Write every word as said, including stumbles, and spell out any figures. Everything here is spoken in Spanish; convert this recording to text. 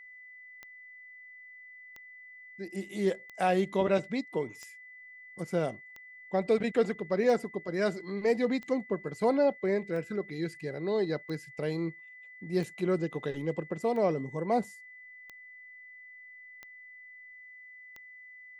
Y, y ahí cobras bitcoins. O sea, ¿cuántos bitcoins ocuparías? Ocuparías medio bitcoin por persona, pueden traerse lo que ellos quieran, ¿no? Y ya pues se traen diez kilos de cocaína por persona o a lo mejor más.